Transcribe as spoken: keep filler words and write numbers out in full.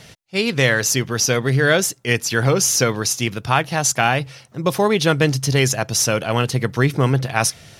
Hey there, super sober heroes. It's your host, Sober Steve, the podcast guy. And before we jump into today's episode, I want to take a brief moment to ask